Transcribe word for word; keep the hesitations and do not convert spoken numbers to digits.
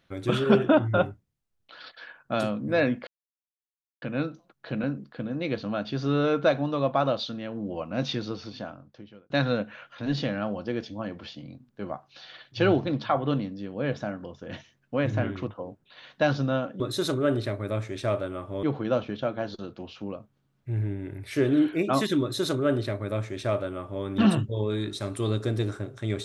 就是嗯，嗯，那可能可能可能那个什么，其实再工作个八到十年，我呢其实是想退休的，但是很显然我这个情况也不行，对吧？其实我跟你嗯差不多年纪，我也三十多岁，我也三十出嗯，头，但是呢我是什么让你想回到学校的？然后又回到学校开始读书了，嗯，是你诶，然后是什么是什么让你想回到学校的？然后你之后想做的跟这个很很有